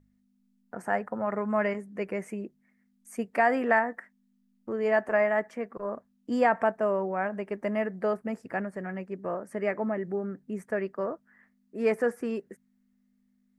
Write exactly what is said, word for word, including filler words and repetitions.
O sea, hay como rumores de que si, si Cadillac pudiera traer a Checo y a Pato O'Ward, de que tener dos mexicanos en un equipo sería como el boom histórico. Y eso sí,